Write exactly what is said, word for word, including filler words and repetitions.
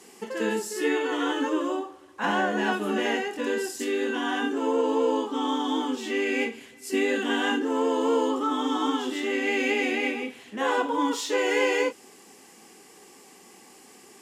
Sur un eau, à la volette, sur un oranger, sur un oranger, la branchée.